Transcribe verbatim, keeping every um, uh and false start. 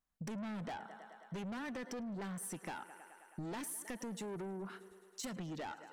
بمادة بمادة لاصقة، لصقة جروح جبيرة.